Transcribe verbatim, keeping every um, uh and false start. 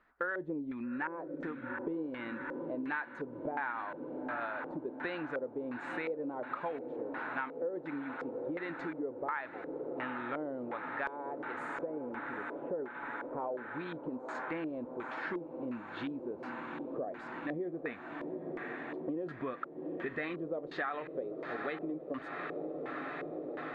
urging you not to bend and not to bow uh, to the things that are being said in our culture. And I'm urging you to get into your Bible and learn what God is saying to the church, how we can stand for truth in Jesus Christ. Now here's the thing. In this book, The Dangers of a Shallow Faith, Awakening from